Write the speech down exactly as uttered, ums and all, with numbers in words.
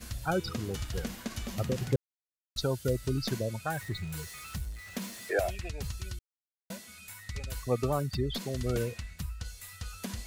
uitgelekt werd. Maar ik heb zoveel politie bij elkaar gezien. Ja. Iedere tien in een kwadrantje stonden